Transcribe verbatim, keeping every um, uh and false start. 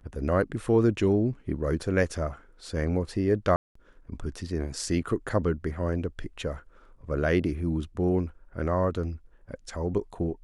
But the night before the duel, he wrote a letter saying what he had done and put it in a secret cupboard behind a picture of a lady who was born in Arden at Talbot Court